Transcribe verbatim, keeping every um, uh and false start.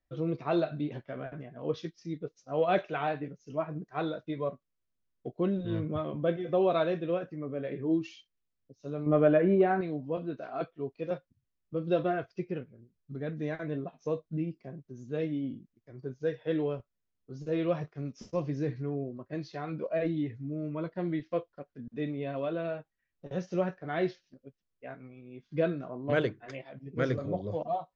زوم متعلق بيها كمان، يعني هو شيبسي بس هو اكل عادي بس الواحد متعلق فيه برضه. وكل مم. ما باجي ادور عليه دلوقتي ما بلاقيهوش، بس لما بلاقيه يعني وببدا اكله كده ببدا بقى افتكر بجد يعني اللحظات دي كانت ازاي كانت ازاي حلوه، وازاي الواحد كان صافي ذهنه وما كانش عنده اي هموم ولا كان بيفكر في الدنيا، ولا تحس الواحد كان عايش في يعني في جنه والله، ملك يعني ملك بالنسبه والله. لمخه اه